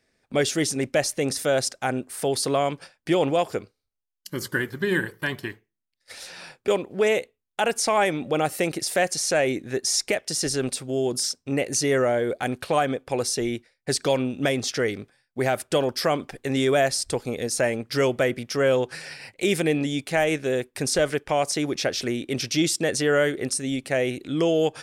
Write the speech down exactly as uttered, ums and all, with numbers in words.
most recently Best Things First and False Alarm. Bjorn, welcome. It's great to be here. Thank you. Bjorn, we're at a time when I think it's fair to say that skepticism towards net zero and climate policy has gone mainstream. We have Donald Trump in the U S talking, saying drill, baby, drill. Even in the U K, the Conservative Party, which actually introduced net zero into the U K law,